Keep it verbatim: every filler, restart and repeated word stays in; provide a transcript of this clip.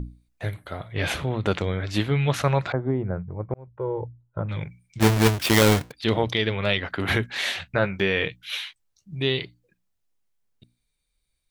なんか、いや、そうだと思います。自分もその類なんで、もともと、あの、全然違う情報系でもない学部なんで、で、